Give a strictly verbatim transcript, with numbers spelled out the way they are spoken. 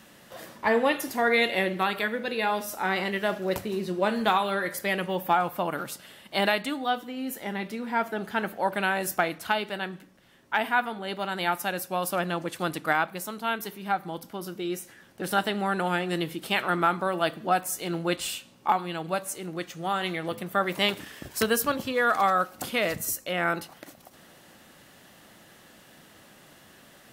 I went to Target, and like everybody else, I ended up with these one dollar expandable file folders. And I do love these, and I do have them kind of organized by type, and I'm, I have them labeled on the outside as well so I know which one to grab, because sometimes if you have multiples of these, there's nothing more annoying than if you can't remember like what's in which, um, you know, what's in which one, and you're looking for everything. So this one here are kits, and